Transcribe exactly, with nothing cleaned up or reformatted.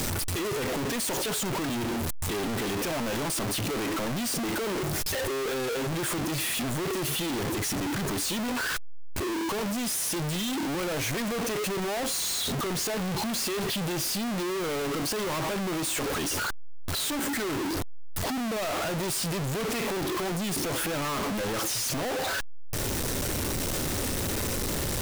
et elle comptait sortir son collier. Et donc elle était en alliance un petit peu avec Candice, mais comme euh, elle voulait voter fille et que c'était plus possible, Candice s'est dit, voilà, je vais voter Clémence, comme ça du coup c'est elle qui décide et euh, comme ça il n'y aura pas de mauvaise surprise. Sauf que Kumba a décidé de voter contre Candice pour faire un avertissement.